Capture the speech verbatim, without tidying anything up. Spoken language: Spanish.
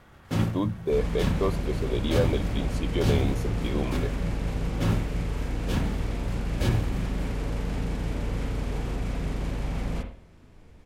multitud de efectos que se derivan del principio de incertidumbre.